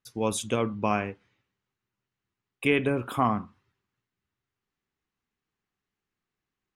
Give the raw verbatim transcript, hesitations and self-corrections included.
was dubbed by Kader Khan.